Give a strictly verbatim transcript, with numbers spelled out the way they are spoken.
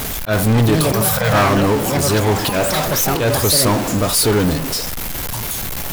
Avenue des Trois Frères Arnaud, zéro quatre, quatre cents Barcelonnette.